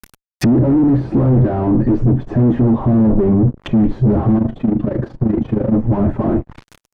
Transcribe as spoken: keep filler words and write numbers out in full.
The only slowdown is the potential halving due to the half-duplex nature of Wi-Fi.